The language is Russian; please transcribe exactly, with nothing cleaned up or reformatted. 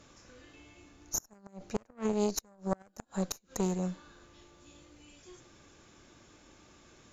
самое первое видео влада а четыре